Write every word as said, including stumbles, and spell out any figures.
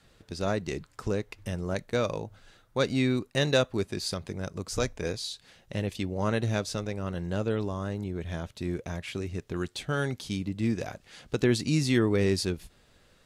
as I did, click and let go, what you end up with is something that looks like this. And if you wanted to have something on another line, you would have to actually hit the return key to do that. But there's easier ways of